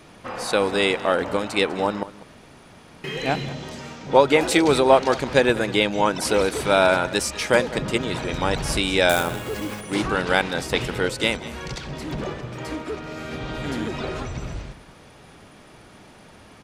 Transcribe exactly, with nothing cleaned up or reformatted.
So they are going to get one more. Yeah. Well, game two was a lot more competitive than game one, so if uh, this trend continues, we might see um, Reaper and Randomness take their first game.